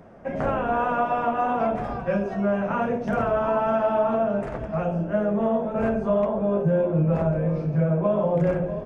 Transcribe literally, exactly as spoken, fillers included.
اسم